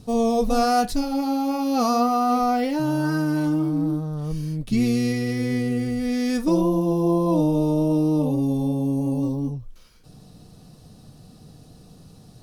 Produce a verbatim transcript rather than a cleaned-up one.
All that I am, give all.